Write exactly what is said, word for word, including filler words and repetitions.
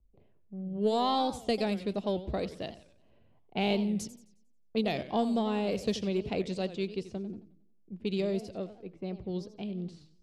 whilst they're going through the whole process. And, you know, on my social media pages, I do give some videos of examples and